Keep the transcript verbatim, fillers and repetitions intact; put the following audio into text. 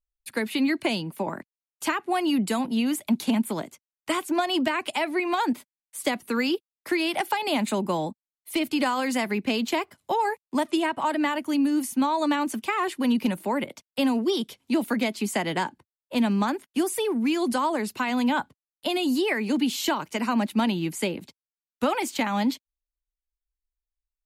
subscription you're paying for. Tap one you don't use and cancel it. That's money back every month. Step three, create a financial goal. fifty dollars every paycheck, or let the app automatically move small amounts of cash when you can afford it. In a week, you'll forget you set it up. In a month, you'll see real dollars piling up. In a year, you'll be shocked at how much money you've saved. Bonus challenge.